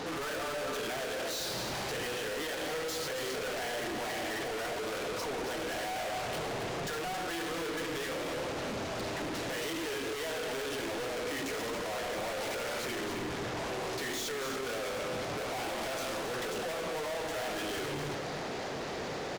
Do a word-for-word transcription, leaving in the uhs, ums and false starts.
put right on the genetics to enter. He had one space at a packing plant before that was a cool thing to have. Turned out to be a really big deal. And he, did, he had a vision of what the future looked like and what to, to, to serve the, the final customer, which is what we're all trying to do.